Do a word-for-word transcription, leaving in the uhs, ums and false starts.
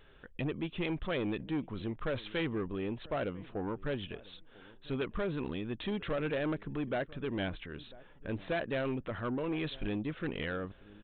and it became plain that Duke was impressed favorably in spite of a former prejudice, so that presently the two trotted amicably back to their masters, and sat down with the harmonious but indifferent air of